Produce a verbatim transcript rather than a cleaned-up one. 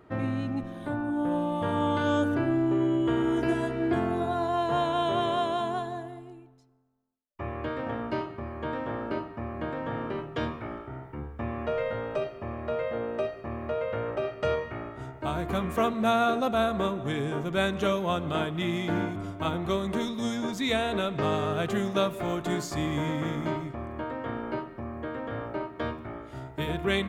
I come from Alabama with a banjo on my knee. I'm going to Louisiana, my true love for to see. It rained